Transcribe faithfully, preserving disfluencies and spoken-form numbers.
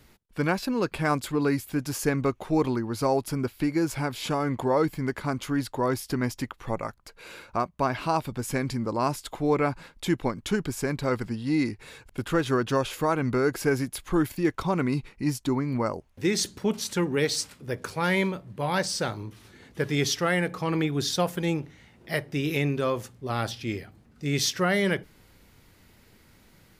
The National Accounts released the December quarterly results, and the figures have shown growth in the country's gross domestic product, up by half a percent in the last quarter, two point two percent over the year. The Treasurer Josh Frydenberg says it's proof the economy is doing well. This puts to rest the claim by some that the Australian economy was softening at the end of last year. The Australian